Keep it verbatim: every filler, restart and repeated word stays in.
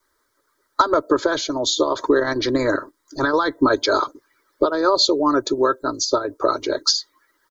I'm a professional software engineer, and I liked my job, but I also wanted to work on side projects.